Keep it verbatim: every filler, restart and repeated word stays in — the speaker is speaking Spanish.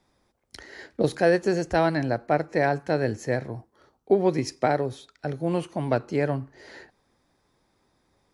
Los cadetes estaban en la parte alta del cerro. Hubo disparos, algunos combatieron.